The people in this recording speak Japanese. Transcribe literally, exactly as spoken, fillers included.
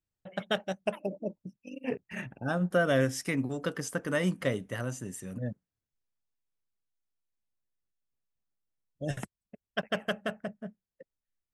あんたら試験合格したくないんかいって話ですよね。